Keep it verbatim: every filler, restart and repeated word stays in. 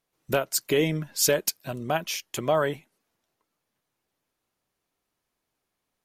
That's game, set and match to Murray.